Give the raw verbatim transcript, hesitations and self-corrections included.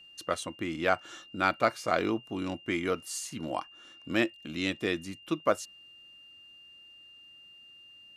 Participation pays dans taxe sa yo pour une période six mois. Mais il interdit toute participation